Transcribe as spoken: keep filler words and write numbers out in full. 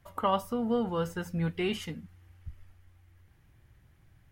Crossover versus mutation.